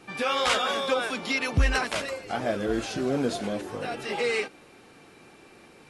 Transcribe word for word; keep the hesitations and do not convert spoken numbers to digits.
Done. Don't forget it when I say I had every shoe in this motherfucker.